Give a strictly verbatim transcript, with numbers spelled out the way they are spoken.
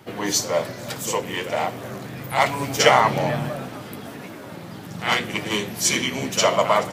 questa sobrietà. Annunciamo anche che si rinuncia alla parte